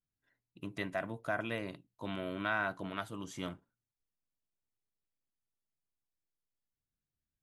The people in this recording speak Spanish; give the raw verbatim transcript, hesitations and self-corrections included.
intentar buscarle como una, como una solución.